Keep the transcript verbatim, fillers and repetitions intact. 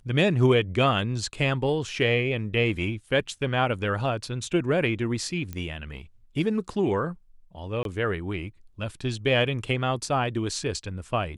The men who had guns, Campbell, Shea, and Davy, fetched them out of their huts and stood ready to receive the enemy. Even McClure, although very weak, left his bed and came outside to assist in the fight.